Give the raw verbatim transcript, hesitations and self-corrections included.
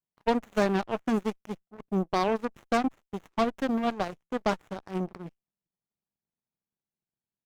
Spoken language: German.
aufgrund seiner offensichtlich guten Bausubstanz bis heute nur leichte Wassereinbrüche.